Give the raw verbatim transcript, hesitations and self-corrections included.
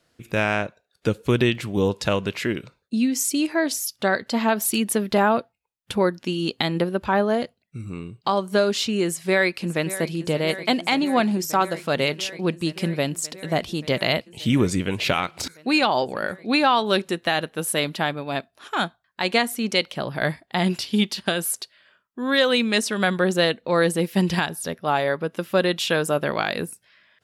that the footage will tell the truth. You see her start to have seeds of doubt toward the end of the pilot, mm-hmm. although she is very convinced very, that he did it. And anyone who saw the footage would be convinced that he did it. He was even shocked. We all were. We all looked at that at the same time and went, huh, I guess he did kill her. And he just really misremembers it or is a fantastic liar. But the footage shows otherwise.